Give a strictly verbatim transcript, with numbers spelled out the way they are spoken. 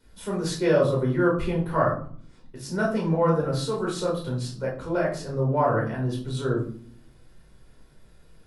from the scales of a European carp. It's nothing more than a silver substance that collects in the water and is preserved.